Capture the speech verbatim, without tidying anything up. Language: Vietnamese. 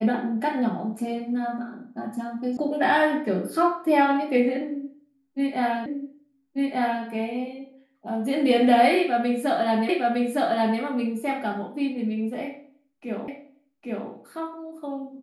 Cái đoạn cắt nhỏ trên, a, mạng à, trang Facebook cũng đã, kiểu, khóc theo những cái diễn di à, di à, cái, ờ, diễn biến đấy. Và mình sợ là nếu và mình sợ là nếu mà mình xem cả bộ phim thì mình sẽ, kiểu kiểu, khóc không